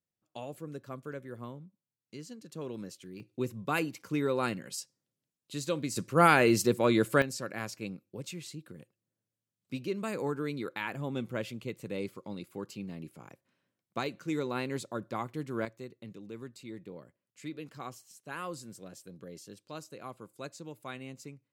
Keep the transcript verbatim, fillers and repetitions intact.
all from the comfort of your home, isn't a total mystery with Byte clear aligners. Just don't be surprised if all your friends start asking, what's your secret? Begin by ordering your at-home impression kit today for only fourteen ninety-five. Byte clear aligners are doctor-directed and delivered to your door. Treatment costs thousands less than braces, plus they offer flexible financing